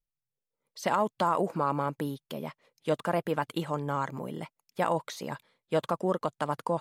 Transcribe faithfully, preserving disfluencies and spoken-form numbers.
Se auttaa uhmaamaan piikkejä, jotka repivät ihon naarmuille, ja oksia, jotka kurkottavat kohti